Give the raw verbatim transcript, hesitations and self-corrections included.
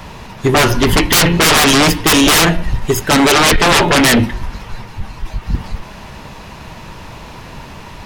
He was defeated by Lee Stiller, his Conservative opponent.